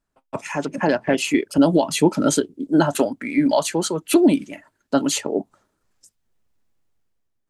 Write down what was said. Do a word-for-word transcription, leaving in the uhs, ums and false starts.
拍着拍来拍去，可能网球可能是那种比羽毛球是不是重一点那种球。